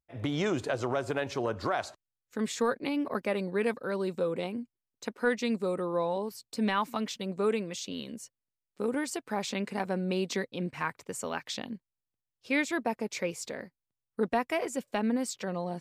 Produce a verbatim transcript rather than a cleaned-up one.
be used as a residential address. From shortening or getting rid of early voting, to purging voter rolls, to malfunctioning voting machines, voter suppression could have a major impact this election. Here's Rebecca Traister. Rebecca is a feminist journalist